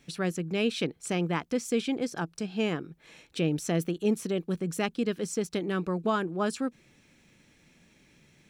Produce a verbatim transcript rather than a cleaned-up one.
resignation, saying that decision is up to him. James says the incident with executive assistant number one was reported